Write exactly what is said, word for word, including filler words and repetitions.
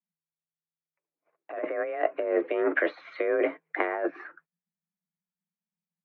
Pedophilia is being pursued as